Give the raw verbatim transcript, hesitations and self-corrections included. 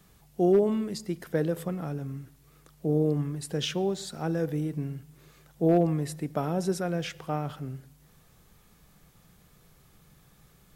Om ist die Quelle von allem. Om ist der Schoß aller Veden. Om ist die Basis aller Sprachen.